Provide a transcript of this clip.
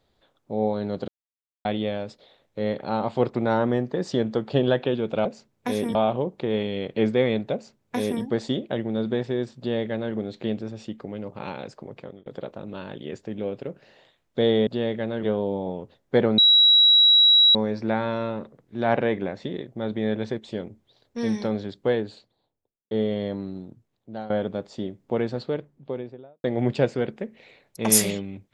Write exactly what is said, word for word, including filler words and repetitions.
o en otras áreas. Eh, a- afortunadamente, siento que en la que yo tras, eh, Ujú, trabajo, que es de ventas, eh, y ujú, pues sí, algunas veces llegan algunos clientes así como enojadas, como que a uno lo tratan mal y esto y lo otro, pero llegan algo, pero no es la, la regla, sí, más bien es la excepción. mm, Entonces, pues, em, la verdad sí, por esa suerte, por ese lado, tengo mucha suerte. sí. em,